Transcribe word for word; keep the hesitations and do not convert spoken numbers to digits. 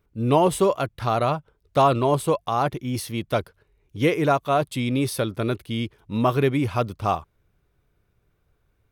نو سو اٹھارہ تا نو سو آٹھ عیسوی تک یہ علاقہ چینی سلطنت کی مغربی حد تھا.